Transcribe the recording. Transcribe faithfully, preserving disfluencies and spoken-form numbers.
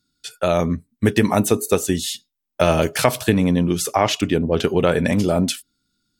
ähm, mit dem Ansatz, dass ich äh, Krafttraining in den U S A studieren wollte oder in England,